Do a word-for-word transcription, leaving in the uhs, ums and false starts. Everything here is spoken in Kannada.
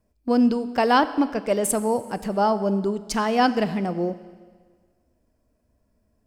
ಒಂದು ಕಲಾತ್ಮಕ ಕೆಲಸವೋ ಅಥವಾ ಒಂದು ಛಾಯಾಗ್ರಹಣವೋ